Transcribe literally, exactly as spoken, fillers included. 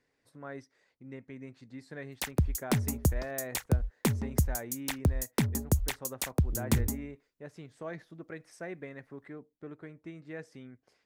Mas independente disso, né, a gente tem que ficar sem festa, sem sair, né, mesmo com o pessoal da faculdade ali, e assim, só estudo pra gente sair bem, né, foi o que eu, pelo que eu entendi, assim.